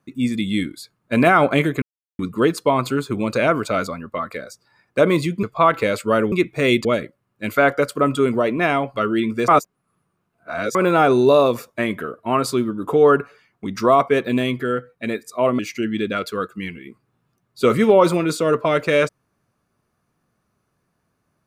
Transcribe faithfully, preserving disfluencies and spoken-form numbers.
easy to use. And now Anchor can with great sponsors who want to advertise on your podcast. That means you can podcast right away and get paid away. In fact, that's what I'm doing right now by reading this. As Simon and I love Anchor. Honestly, we record, we drop it in Anchor, and it's automatically distributed out to our community. So if you've always wanted to start a podcast,